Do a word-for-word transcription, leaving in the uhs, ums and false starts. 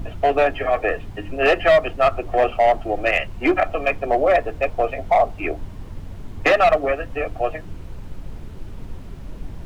That's all their job is. It's, their job is not to cause harm to a man. You have to make them aware that they're causing harm to you. They're not aware that they're causing